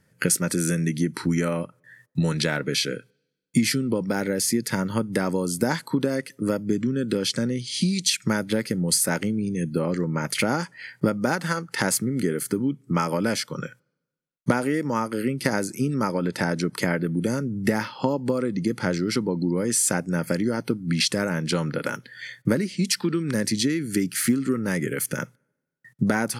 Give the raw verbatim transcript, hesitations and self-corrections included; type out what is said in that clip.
قسمت زندگی پویا منجر بشه. ایشون با بررسی تنها دوازده کودک و بدون داشتن هیچ مدرک مستقیم این ادعا رو مطرح و بعد هم تصمیم گرفته بود مقالش کنه. بقیه محققین که از این مقاله تعجب کرده بودن ده ها بار دیگه پژوهشو با گروه‌های صد نفری و حتی بیشتر انجام دادن، ولی هیچ کدوم نتیجه ویکفیلد رو نگرفتن. بعدها